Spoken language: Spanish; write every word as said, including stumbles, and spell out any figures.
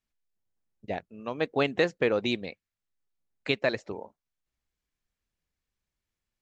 Ya, no me cuentes, pero dime, ¿qué tal estuvo?